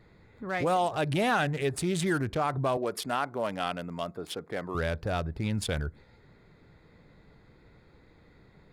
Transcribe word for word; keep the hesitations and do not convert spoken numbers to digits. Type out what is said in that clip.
Right. Well, again, it's easier to talk about what's not going on in the month of September at uh, the Teen Center.